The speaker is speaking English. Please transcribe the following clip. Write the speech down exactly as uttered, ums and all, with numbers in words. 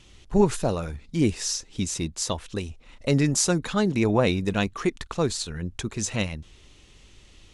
"Poor fellow, yes," he said softly, and in so kindly a way that I crept closer and took his hand.